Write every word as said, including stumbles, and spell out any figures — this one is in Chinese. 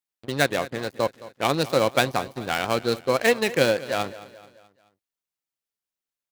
边在聊天的时候，然后那时候有班长进来，然后就说，哎，那个呃。